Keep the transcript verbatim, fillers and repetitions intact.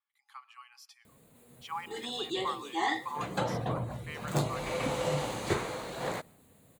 You can come join us too. Join Weekly Parlay. Follow us on your favorite podcast.